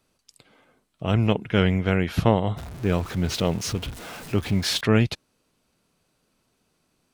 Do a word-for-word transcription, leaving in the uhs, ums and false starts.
"I'm not going very far," the alchemist answered, looking straight